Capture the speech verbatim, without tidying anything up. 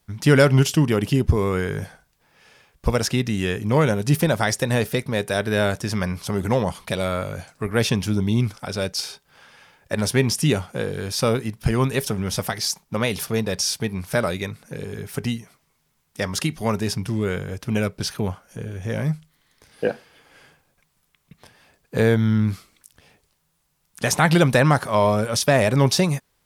De har jo lavet et nyt studie, og de kigger på, øh, på hvad der skete i, i Nordjylland, og de finder faktisk den her effekt med, at der er det der, det som man som økonomer kalder regression to the mean, altså at, at når smitten stiger, øh, så i perioden efter vil man så faktisk normalt forvente, at smitten falder igen, øh, fordi, ja, måske på grund af det, som du, øh, du netop beskriver øh, her, ikke? Ja. Øhm, lad os snakke lidt om Danmark og, og Sverige. Er der nogle ting,